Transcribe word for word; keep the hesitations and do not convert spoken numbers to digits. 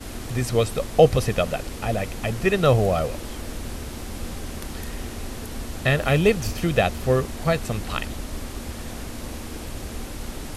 this was the opposite of that. I like I didn't know who I was. And I lived through that for quite some time.